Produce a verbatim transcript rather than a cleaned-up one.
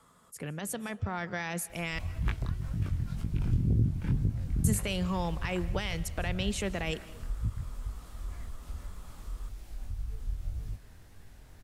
It's gonna mess up my progress. And to staying home, I went, but I made sure that I